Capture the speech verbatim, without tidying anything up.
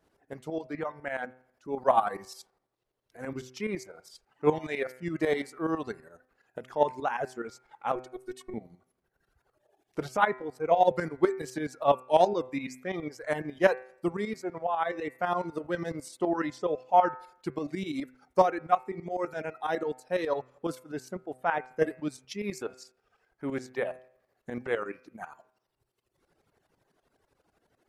and told the young man to arise. And it was Jesus who only a few days earlier had called Lazarus out of the tomb. The disciples had all been witnesses of all of these things, and yet the reason why they found the women's story so hard to believe, thought it nothing more than an idle tale, was for the simple fact that it was Jesus who was dead and buried now.